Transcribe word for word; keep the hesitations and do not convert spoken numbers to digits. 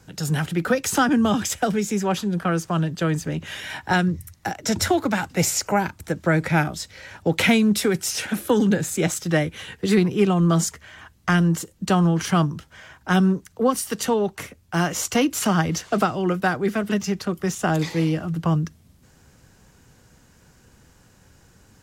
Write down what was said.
it doesn't have to be quick. Simon Marks, L B C's Washington correspondent, joins me um, uh, to talk about this scrap that broke out or came to its fullness yesterday between Elon Musk and Donald Trump. Um, what's the talk uh, stateside about all of that? We've had plenty of talk this side of the of the pond.